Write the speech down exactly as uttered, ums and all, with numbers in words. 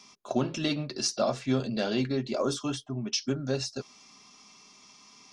Grundlegend ist dafür in der Regel die Ausrüstung mit Schwimmweste